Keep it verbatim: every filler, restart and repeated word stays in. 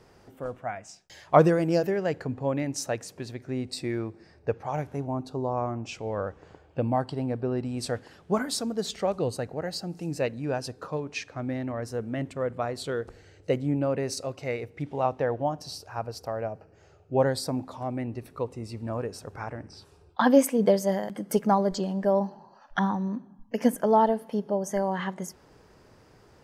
for a price. Are there any other like components, like specifically to the product they want to launch, or the marketing abilities, or what are some of the struggles? Like, what are some things that you as a coach come in, or as a mentor advisor, that you notice, okay, if people out there want to have a startup, what are some common difficulties you've noticed or patterns? Obviously, there's a the technology angle, um, because a lot of people say, oh, I have this